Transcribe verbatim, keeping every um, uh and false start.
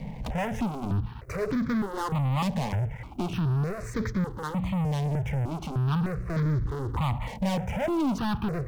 Passing taken from the album Knockout, issued May sixteenth, nineteen ninety to reach a number thirty-three pop. Now, ten years after the